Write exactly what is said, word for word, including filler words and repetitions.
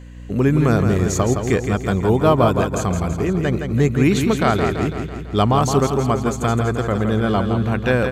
මුලින්ම මේ සෞඛ්‍ය නැත්නම් රෝගාබාධ සම්බන්ධයෙන් දැන් මේ ග්‍රීෂ්ම කාලයේදී ළමා සුරක්ෂා මධ්‍යස්ථාන වෙත පැමිණෙන ළමුන්ට